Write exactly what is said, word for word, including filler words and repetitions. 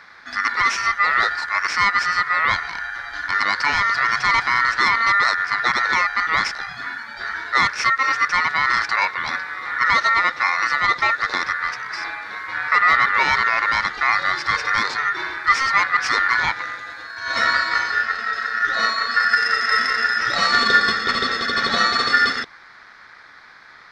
To the places of my rest, or the services of my retina, and there are times when the telephone is not in the beds of one of the open resting. But simple as the telephone is to operate, the making of a call is a very complicated business. When one had called an automatic carrier's destination, this is what would seem to happen.